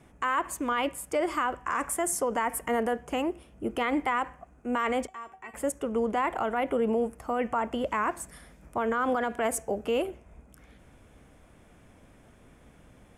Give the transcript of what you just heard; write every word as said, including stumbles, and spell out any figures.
Apps might still have access, so that's another thing. You can tap manage app access to do that. All right, to remove third-party apps. For now, I'm gonna press OK.